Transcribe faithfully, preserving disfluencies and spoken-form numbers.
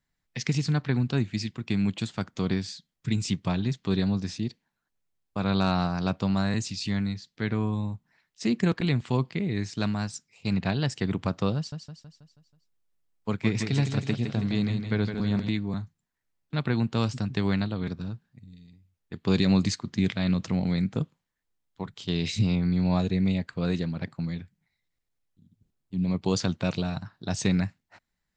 Es que sí es una pregunta difícil porque hay muchos factores principales, podríamos decir, para la, la toma de decisiones, pero sí, creo que el enfoque es la más general, las que agrupa a todas, porque es que la estrategia también, eh, pero es muy ambigua. Una pregunta bastante buena, la verdad. eh, que podríamos discutirla en otro momento, porque eh, mi madre me acaba de llamar a comer y no me puedo saltar la, la cena.